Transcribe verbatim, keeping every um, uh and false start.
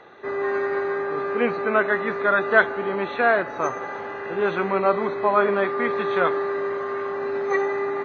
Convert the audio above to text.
В принципе, на каких скоростях перемещается. Режем мы на двух с половиной тысячах.